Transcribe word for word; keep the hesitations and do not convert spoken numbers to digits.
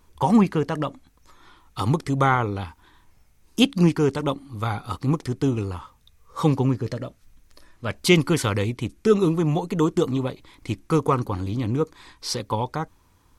có nguy cơ tác động. Ở mức thứ ba là ít nguy cơ tác động, và ở cái mức thứ tư là không có nguy cơ tác động. Và trên cơ sở đấy thì tương ứng với mỗi cái đối tượng như vậy thì cơ quan quản lý nhà nước sẽ có các